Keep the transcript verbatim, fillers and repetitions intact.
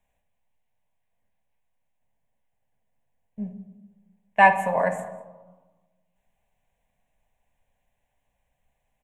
That's the worst.